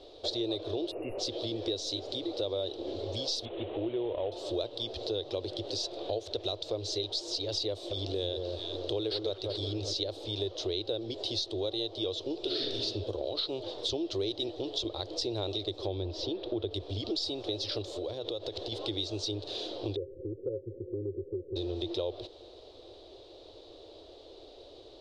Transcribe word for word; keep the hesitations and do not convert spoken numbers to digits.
Es die eine Grunddisziplin per se gibt, aber wie es Wikifolio auch vorgibt, glaube ich, gibt es auf der Plattform selbst sehr, sehr viele tolle Strategien, sehr viele Trader mit Historie, die aus unterschiedlichsten Branchen zum Trading und zum Aktienhandel gekommen sind oder geblieben sind, wenn sie schon vorher dort aktiv gewesen sind und erst später auf Wikifolio gefunden sind. Und ich glaube,